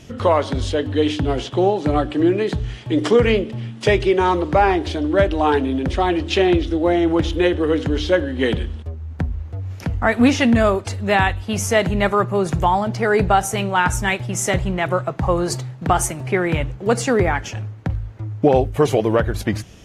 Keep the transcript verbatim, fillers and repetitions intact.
Causes segregation in our schools and our communities, including taking on the banks and redlining and trying to change the way in which neighborhoods were segregated. All right, we should note that he said he never opposed voluntary busing. Last night, he said he never opposed busing, period. What's your reaction? Well, first of all, the record speaks